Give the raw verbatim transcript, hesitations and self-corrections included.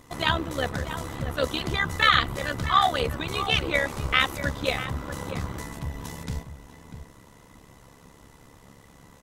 Down delivers. So get here fast, and as always, when you get here, ask for Kim.